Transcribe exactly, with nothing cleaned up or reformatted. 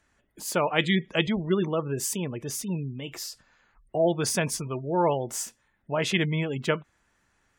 So I do I do really love this scene. Like, this scene makes all the sense in the world. Why she'd immediately jump